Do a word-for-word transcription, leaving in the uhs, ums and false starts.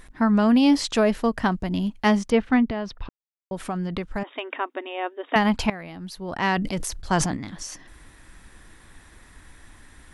harmonious, joyful company, as different as possible from the depressing company of the sanitariums, will add its pleasantness.